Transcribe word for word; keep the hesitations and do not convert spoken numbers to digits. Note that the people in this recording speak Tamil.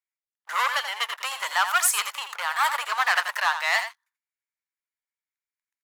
ரோட்ல நின்னுகிட்டு இந்த லவ்வர்ஸ் எதுக்கு இப்படி அநாகரிகமா நடந்துக்கிறாங்க?